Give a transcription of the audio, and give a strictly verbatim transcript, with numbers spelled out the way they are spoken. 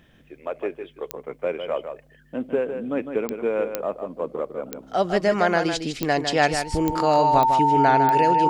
și în materie de proprietare și altele. Însă noi sperăm că asta nu va dura prea mult. Vedem, analiștii financiari spun că va fi un an greu din